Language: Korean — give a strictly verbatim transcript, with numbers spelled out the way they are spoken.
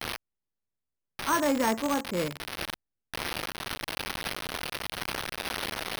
아, 나 이제 알 것 같아.